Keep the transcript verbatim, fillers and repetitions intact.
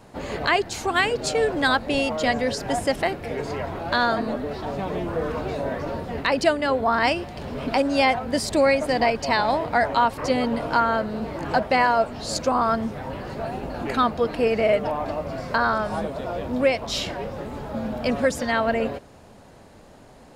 I try to not be gender specific. Um, I don't know why, and yet the stories that I tell are often um, about strong, complicated, um, rich in personality.